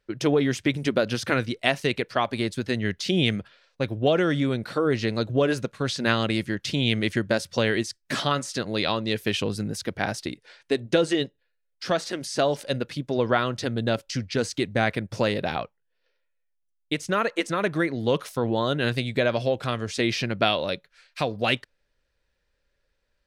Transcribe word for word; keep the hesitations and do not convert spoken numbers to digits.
to what you're speaking to about just kind of the ethic it propagates within your team, like what are you encouraging? Like what is the personality of your team if your best player is constantly on the officials in this capacity, that doesn't trust himself and the people around him enough to just get back and play it out? It's not, it's not a great look for one. And I think you got to have a whole conversation about like how like